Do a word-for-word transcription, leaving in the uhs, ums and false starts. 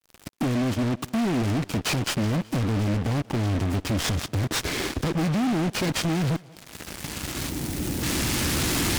and there's no clear link to Chechnya other than the background of the two suspects, but we do know Chechnya